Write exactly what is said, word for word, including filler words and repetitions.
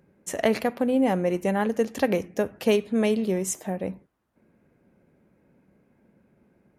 È il capolinea meridionale del traghetto Cape May Lewis Ferry.